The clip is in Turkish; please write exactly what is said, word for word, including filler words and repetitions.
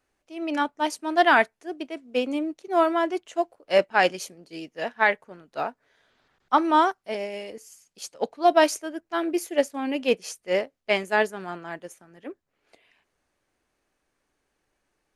Ettiğim inatlaşmalar arttı. Bir de benimki normalde çok e, paylaşımcıydı her konuda. Ama e, s- işte okula başladıktan bir süre sonra gelişti. Benzer zamanlarda sanırım.